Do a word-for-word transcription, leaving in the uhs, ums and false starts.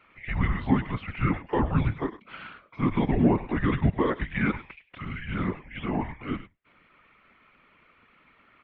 He was like, Mister Jim, I really thought another one. I got to go back again. To, yeah, you know, and,